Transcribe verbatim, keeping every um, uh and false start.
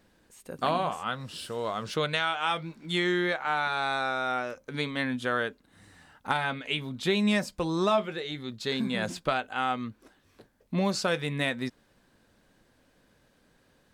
Still oh, I'm sure. I'm sure. Now, um, you are event manager at um, Evil Genius, beloved Evil Genius, but um, more so than that, there's